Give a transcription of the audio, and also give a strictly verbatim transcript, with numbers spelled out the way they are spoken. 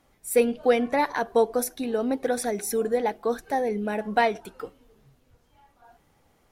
Se encuentra a pocos kilómetros al sur de la costa del mar Báltico.